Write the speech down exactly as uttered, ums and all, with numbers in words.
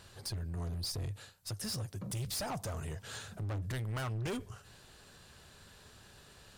It's in a northern state. It's like, this is like the deep south down here. Everybody drink Mountain Dew.